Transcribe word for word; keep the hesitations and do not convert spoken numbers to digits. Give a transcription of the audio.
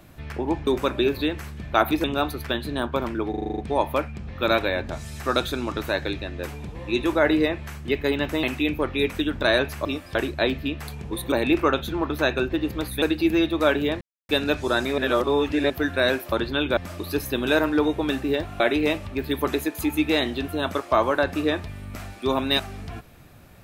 और वो के ऊपर बेस्ड है। काफ़ी संगम सस्पेंशन यहाँ पर हम लोगों को ऑफर करा गया था प्रोडक्शन मोटरसाइकिल के अंदर। ये जो गाड़ी है ये कहीं ना कहीं नाइनटीन फोर्टी एट की जो ट्रायल्स की गाड़ी आई थी उसकी पहली प्रोडक्शन मोटरसाइकिल थी जिसमें सारी चीज़ें ये जो गाड़ी है के अंदर पुरानी ट्रायल्स ओरिजिनल गाड़ी उससे सिमिलर हम लोगों को मिलती है। गाड़ी है ये थ्री फोर्टी सिक्स सीसी के इंजन से यहाँ पर पावर्ड आती है जो हमने